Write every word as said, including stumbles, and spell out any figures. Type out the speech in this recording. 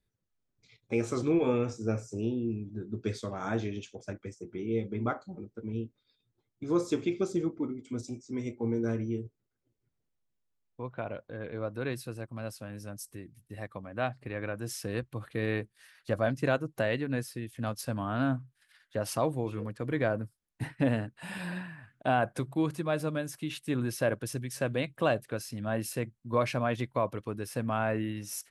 Tem essas nuances, assim, do, do personagem, a gente consegue perceber, é bem bacana também. E você, o que que você viu por último, assim, que você me recomendaria? Pô, cara, eh, eu adorei suas recomendações antes de, de recomendar. Queria agradecer, porque já vai me tirar do tédio nesse final de semana. Já salvou, viu? Muito obrigado. Ah, tu curte mais ou menos que estilo de série? Eu percebi que você é bem eclético, assim, mas você gosta mais de qual, para poder ser mais